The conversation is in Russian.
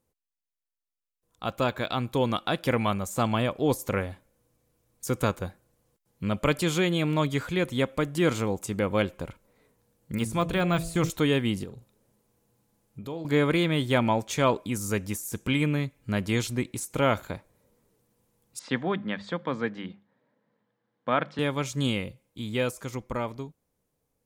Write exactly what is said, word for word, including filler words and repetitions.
Атака Антона Акермана самая острая. Цитата. «На протяжении многих лет я поддерживал тебя, Вальтер, несмотря на все, что я видел. Долгое время я молчал из-за дисциплины, надежды и страха. Сегодня все позади. Партия важнее, и я скажу правду.